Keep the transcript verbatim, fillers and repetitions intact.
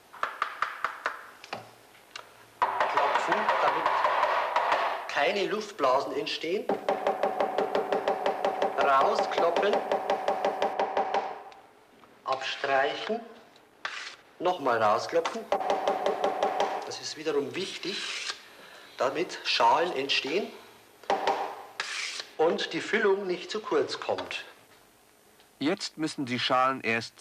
Klopfen, damit keine Luftblasen entstehen. Rauskloppen. Abstreichen. Nochmal rausklopfen. Das ist wiederum wichtig, damit Schalen entstehen und die Füllung nicht zu kurz kommt. Jetzt müssen die Schalen erst